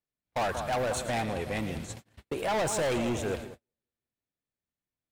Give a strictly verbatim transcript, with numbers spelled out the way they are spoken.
parts, L S family of engines. The L S A uses